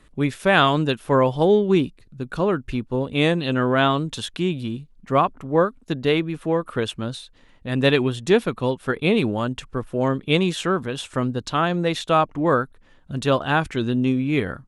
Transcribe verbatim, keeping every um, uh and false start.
We found that for a whole week, the colored people in and around Tuskegee dropped work the day before Christmas, and that it was difficult for anyone to perform any service from the time they stopped work until after the New Year.